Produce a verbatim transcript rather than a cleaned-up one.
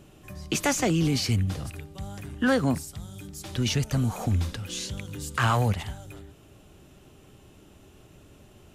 Estás ahí leyendo. Luego, tú y yo estamos juntos. Ahora.